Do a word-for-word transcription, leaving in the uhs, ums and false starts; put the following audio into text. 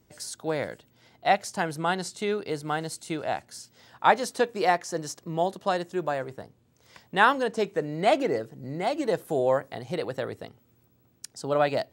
squared. X times minus two is minus two x. I just took the x and just multiplied it through by everything. Now I'm going to take the negative, negative four, and hit it with everything. So what do I get?